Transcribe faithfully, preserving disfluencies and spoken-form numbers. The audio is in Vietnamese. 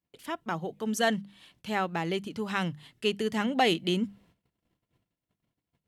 biện pháp bảo hộ công dân. Theo bà Lê Thị Thu Hằng, kể từ tháng bảy đến